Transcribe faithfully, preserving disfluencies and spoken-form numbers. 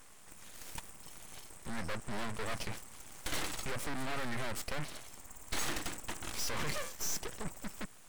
Alright, bud, I'm gonna watch you. You got food and water in your house, okay? Sorry.